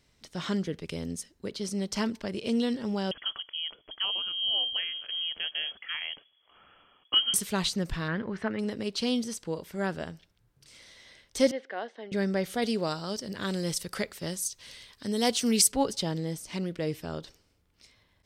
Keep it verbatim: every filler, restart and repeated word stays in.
The Hundred begins, which is an attempt by the England and Wales. It's a flash in the pan, or something that may change the sport forever. To discuss, I'm joined by Freddie Wild, an analyst for Crickfist, and the legendary sports journalist Henry Blofeld.